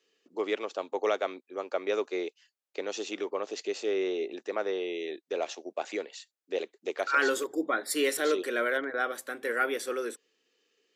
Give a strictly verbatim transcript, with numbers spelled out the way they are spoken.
gobiernos tampoco lo, ha, lo han cambiado, que, que no sé si lo conoces, que es eh, el tema de, de las ocupaciones de, de casas. Ah, los ocupan, sí, es algo sí. que la verdad me da bastante rabia solo de